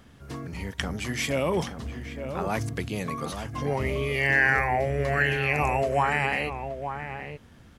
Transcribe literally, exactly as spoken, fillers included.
And here comes your show. Here comes your show. I like the beginning. It goes like, wow, wow, wow.